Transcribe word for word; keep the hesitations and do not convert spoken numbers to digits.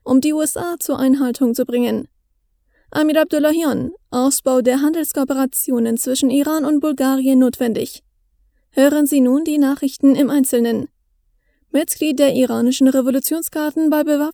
um die U S A zur Einhaltung zu bringen. Amir Abdullahian, Ausbau der Handelskooperationen zwischen Iran und Bulgarien notwendig. Hören Sie nun die Nachrichten im Einzelnen. Mitglied der iranischen Revolutionsgarden bei Bewaffnung